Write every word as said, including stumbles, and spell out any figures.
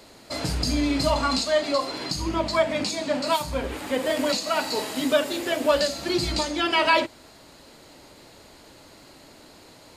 Mi Johan Ferio, tú no pues entiendes, rapper, que tengo en frasco. Invertiste en Wall Street y mañana hay